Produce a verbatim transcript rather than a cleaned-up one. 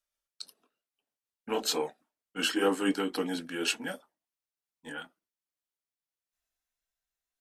No co, jeśli ja wyjdę, to nie zbijesz mnie? Nie.